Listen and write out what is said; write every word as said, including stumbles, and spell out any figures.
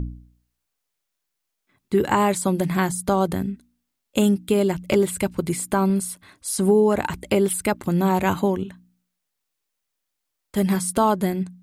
Du är som den här staden. Enkel att älska på distans, svår att älska på nära håll. Den här staden